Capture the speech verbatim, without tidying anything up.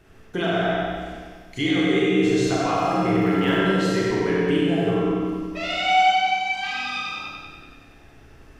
Claro, quiero que ellos esta parte que mañana esté convertida en oro.